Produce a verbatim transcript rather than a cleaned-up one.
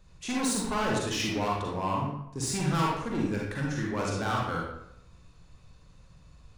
She was surprised as she walked along to see how pretty the country was about her.